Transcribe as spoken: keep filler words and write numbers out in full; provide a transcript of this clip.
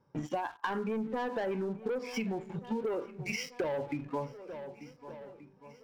ambientata in un prossimo futuro distopico.